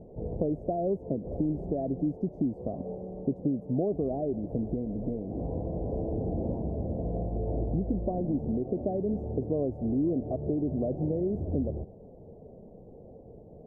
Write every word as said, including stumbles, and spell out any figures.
play styles, and team strategies to choose from, which means more variety from game to game. You can find these mythic items, as well as new and updated legendaries, in the